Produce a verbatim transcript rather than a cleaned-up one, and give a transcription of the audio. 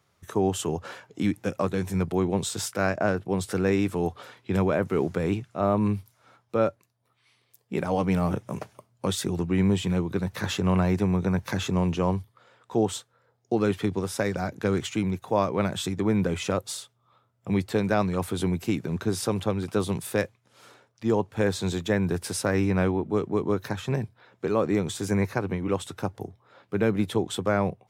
course, or you, I don't think the boy wants to stay, uh, wants to leave, or you know, whatever it will be. Um, but you know, I mean, I I see all the rumours. You know, we're going to cash in on Aidan, we're going to cash in on John. Of course, all those people that say that go extremely quiet when actually the window shuts, and we turn down the offers and we keep them because sometimes it doesn't fit the odd person's agenda to say, you know, we're, we're, we're cashing in. A bit like the youngsters in the academy, we lost a couple, but nobody talks about